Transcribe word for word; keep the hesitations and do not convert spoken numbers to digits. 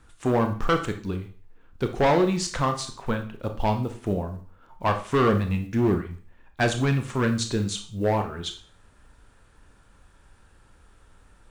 form perfectly, the qualities consequent upon the form are firm and enduring, as when, for instance, waters